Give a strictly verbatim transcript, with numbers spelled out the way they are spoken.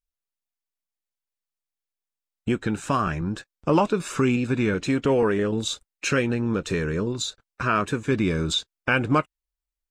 You can find a lot of free video tutorials, training materials, how-to videos, and much